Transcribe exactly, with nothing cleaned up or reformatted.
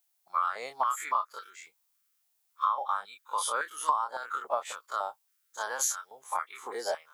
我们来معفي bakteriologi. हांव आनी कसोय तुजो आदार करपाक शकता जाल्यार सांगूंक फाटीं फुडें जायना.